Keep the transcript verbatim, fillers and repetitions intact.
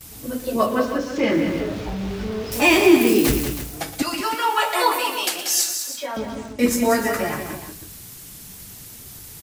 What was the sin? Envy. Do you know what envy means? It's more than that.